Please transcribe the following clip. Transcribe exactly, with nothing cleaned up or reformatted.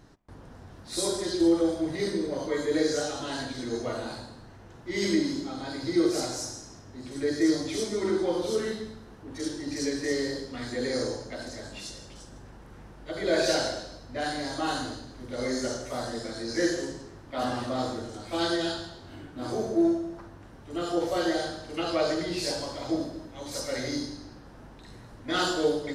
sote tuone umuhimu wa kuendeleza amani tuliyokuwa nayo, ili amani hiyo sasa ituletee uchumi uliokuwa mzuri, ituletee maendeleo katika nchi yetu. Na bila shaka ndani ya amani tutaweza kufanya ibada zetu kama ambavyo tunafanya, na huku tunapofanya tunapoadhimisha mwaka huu au safari hii nako